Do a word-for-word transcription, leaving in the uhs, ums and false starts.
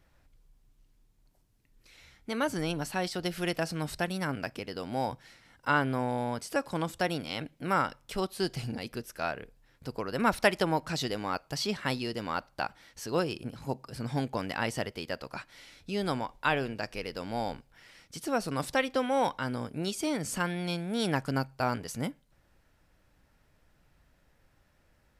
で、まずね、今最初で触れたそのふたりなんだけれども、あのー、実はこのふたりね、まあ共通点がいくつかあるところで、まあふたりとも歌手でもあったし、俳優でもあった、すごいその香港で愛されていたとかいうのもあるんだけれども、実はそのふたりともあのにせんさんねんに亡くなったんですね。